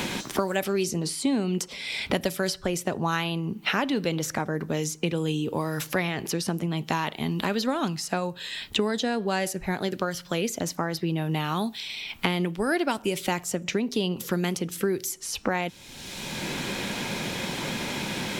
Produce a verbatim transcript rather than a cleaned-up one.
for whatever reason, assumed that the first place that wine had to have been discovered was Italy or France or something like that. And I was wrong. So Georgia was apparently the birthplace, as far as we know now. And word about the effects of drinking fermented fruits spread.